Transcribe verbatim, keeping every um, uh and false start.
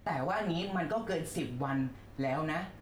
แต่ว่านี้มันก็เกินสิบวันแล้วนะ